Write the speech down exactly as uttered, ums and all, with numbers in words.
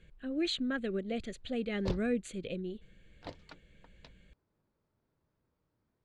I wish Mother would let us play down the road, said Emmy.